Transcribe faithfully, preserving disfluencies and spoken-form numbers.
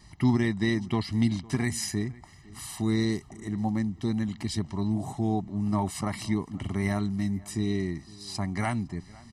octubre de dos mil trece fue el momento en el que se produjo un naufragio realmente sangrante.